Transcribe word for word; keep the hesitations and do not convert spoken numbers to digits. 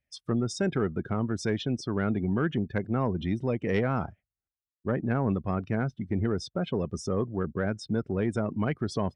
from the center of the conversation surrounding emerging technologies like A I. Right now on the podcast, you can hear a special episode where Brad Smith lays out Microsoft